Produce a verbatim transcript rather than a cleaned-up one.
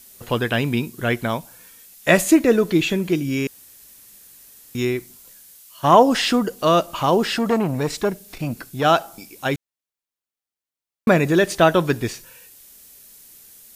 For the time being right now asset allocation के लिए ये how should how should an investor think या आई manager, let's start of with this.